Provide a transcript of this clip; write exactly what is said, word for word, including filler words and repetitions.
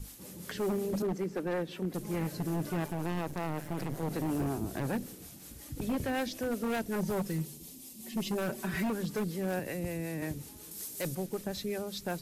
Kështu më nxitse dhe shumë të tjerë që mund t'japin dhe ata kontributin e vet. Jeta është dhuratë nga Zoti. Kështu që ajo çdo gjë e e bukur tash jo, është